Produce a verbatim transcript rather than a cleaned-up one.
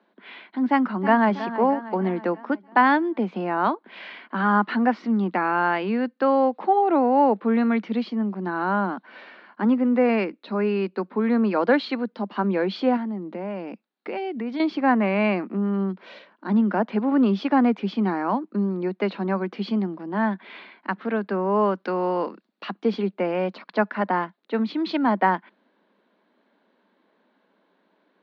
항상 건강하시고 오늘도 굿밤 되세요. 아, 반갑습니다. 이유 또 콩으로 볼륨을 들으시는구나. 아니 근데 저희 또 볼륨이 여덟 시부터 밤 열 시에 하는데 꽤 늦은 시간에 음 아닌가? 대부분 이 시간에 드시나요? 음 요때 저녁을 드시는구나. 앞으로도 또 밥 드실 때 적적하다, 좀 심심하다